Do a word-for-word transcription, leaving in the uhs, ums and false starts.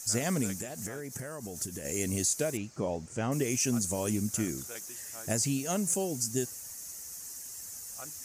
examining that very parable today in his study called Foundations Volume two. As he unfolds this